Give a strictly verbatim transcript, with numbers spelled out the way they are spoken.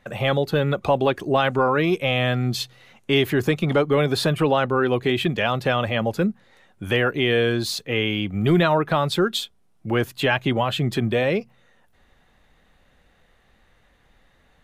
at Hamilton Public Library. And if you're thinking about going to the Central Library location, downtown Hamilton, there is a noon hour concert with Jackie Washington Day.